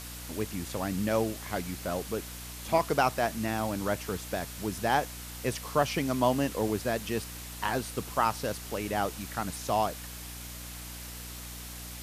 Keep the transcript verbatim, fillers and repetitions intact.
with you, so I know how you felt. But talk about that now in retrospect. Was that as crushing a moment, or was that just as the process played out, you kind of saw it